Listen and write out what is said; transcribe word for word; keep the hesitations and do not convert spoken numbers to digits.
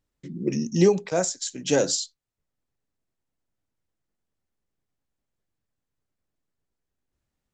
اليوم كلاسيكس في الجاز.